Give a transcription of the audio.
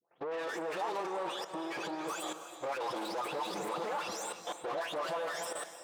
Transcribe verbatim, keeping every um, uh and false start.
where it was all over the royalties, that was the